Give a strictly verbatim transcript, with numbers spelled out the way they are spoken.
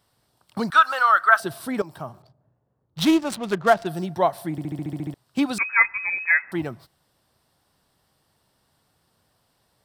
When good men are aggressive, freedom comes. Jesus was aggressive and he brought freedom. He was freedom.